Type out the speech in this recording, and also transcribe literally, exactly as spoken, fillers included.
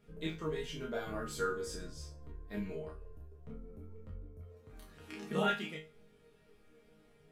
information about our services, and more. If you like, you can